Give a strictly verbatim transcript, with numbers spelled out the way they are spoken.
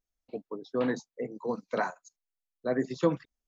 composiciones encontradas. La decisión